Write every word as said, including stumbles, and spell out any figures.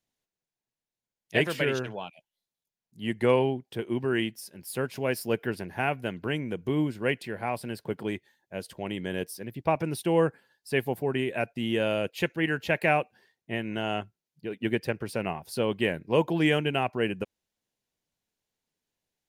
Make Everybody sure should want it. You go to Uber Eats and search Weiss Liquors and have them bring the booze right to your house in as quickly as twenty minutes. And if you pop in the store, say four forty at the uh, chip reader checkout, and uh, you'll, you'll get ten percent off. So again, locally owned and operated. The